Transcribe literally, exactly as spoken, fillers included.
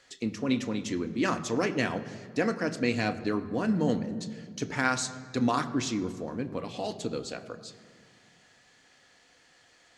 in twenty twenty-two and beyond. So right now, Democrats may have their one moment to pass democracy reform and put a halt to those efforts.